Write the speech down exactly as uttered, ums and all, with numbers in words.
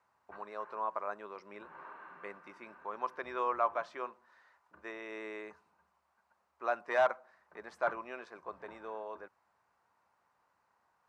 Comunidad Autónoma para el año dos mil veinticinco. Hemos tenido la ocasión de plantear en estas reuniones el contenido del